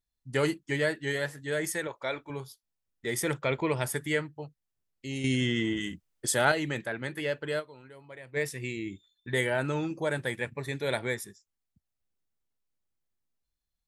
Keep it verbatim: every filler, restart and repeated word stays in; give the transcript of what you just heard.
Yo, yo ya, yo ya, yo ya hice los cálculos, ya hice los cálculos hace tiempo y, o sea, y mentalmente ya he peleado con un león varias veces y le gano un cuarenta y tres por ciento de las veces.